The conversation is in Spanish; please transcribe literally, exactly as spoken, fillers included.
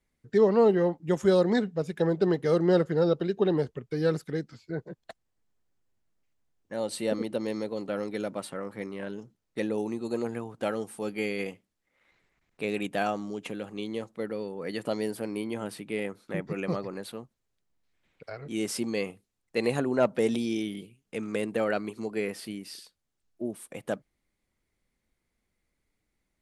No, yo, yo fui a dormir, básicamente me quedé dormido al final de la película y me desperté ya a los créditos. No, sí, a mí también me contaron que la pasaron genial, que lo único que no les gustaron fue que, que gritaban mucho los niños, pero ellos también son niños, así que no hay problema con eso. Claro. Y decime, ¿tenés alguna peli en mente ahora mismo que decís, uff, esta